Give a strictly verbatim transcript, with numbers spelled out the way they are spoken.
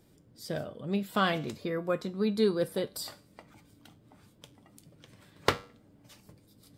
So let me find it here. What did we do with it?